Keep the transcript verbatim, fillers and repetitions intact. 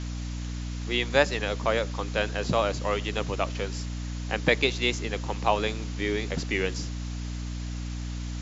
We invest in acquired content as well as original productions, and package this in a compelling viewing experience.